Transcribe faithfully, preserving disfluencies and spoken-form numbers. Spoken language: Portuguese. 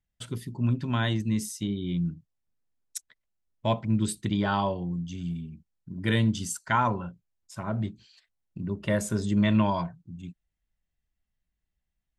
acho que eu fico muito mais nesse pop industrial de grande escala, sabe? Do que essas de menor, de